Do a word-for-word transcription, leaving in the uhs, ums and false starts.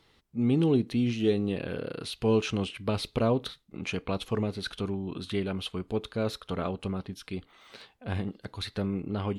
Minulý týždeň spoločnosť Buzzsprout, čo je platforma, cez ktorú zdieľam svoj podcast, ktorá automaticky, ako si tam nahodí